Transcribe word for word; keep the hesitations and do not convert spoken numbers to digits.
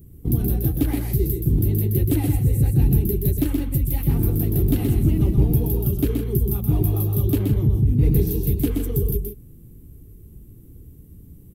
One of the practice, and if you test this, I got niggas that's coming to your house and make them blast. We don't want those girls, my popo go on. You niggas should get too.